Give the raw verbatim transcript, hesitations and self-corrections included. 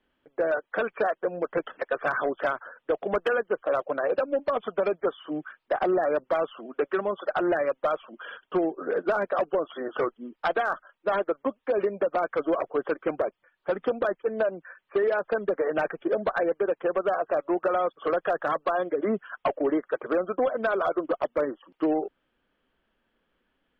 da kalca din mu take da ƙasa Hausa da kuma darajar sarakuna. Idan mun ba su darajar su da Allah ya ba su da girman su da Allah ya ba su to za ka abubuwan su yi sauki. A da za ka duk garin da za ka zo akwai sarkin baki. Sarkin bakin nan sai ya san daga ina kake, in ba a yarda da kai ba za a sa dogara su raka ka har bayan gari a kore ka tafi. Yanzu duk wa'annan al'adun da abban su to